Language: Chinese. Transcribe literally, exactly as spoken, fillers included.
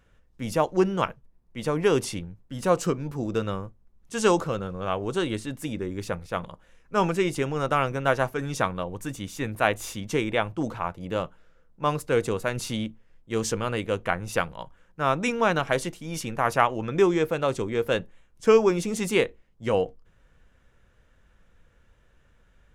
比较温暖、比较热情、比较淳朴的呢？这是有可能的啦，我这也是自己的一个想象啊。那我们这期节目呢，当然跟大家分享了我自己现在骑这一辆杜卡迪的 Monster 九三七有什么样的一个感想哦。那另外呢，还是提醒大家，我们六月份到九月份车闻新世界有